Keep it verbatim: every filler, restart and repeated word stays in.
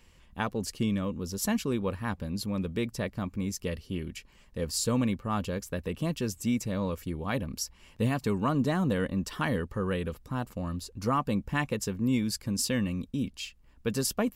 Apple's keynote was essentially what happens when the big tech companies get huge. They have so many projects that they can't just detail a few items. They have to run down their entire parade of platforms, dropping packets of news concerning each. But despite